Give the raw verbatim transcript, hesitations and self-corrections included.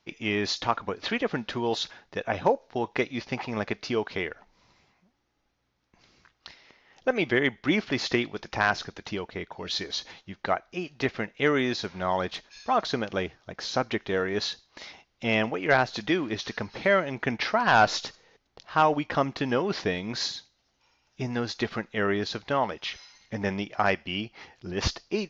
is talk about three different tools that I hope will get you thinking like a T O K er. Let me very briefly state what the task of the T O K course is. You've got eight different areas of knowledge, approximately like subject areas, and what you're asked to do is to compare and contrast how we come to know things in those different areas of knowledge. And then the I B lists eight